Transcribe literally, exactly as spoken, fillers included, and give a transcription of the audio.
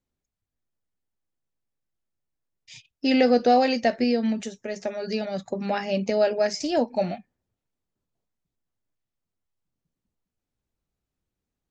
Y luego tu abuelita pidió muchos préstamos, digamos, como agente o algo así, ¿o cómo?